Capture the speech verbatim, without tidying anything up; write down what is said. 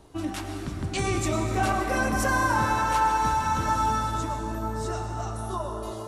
依旧高歌唱。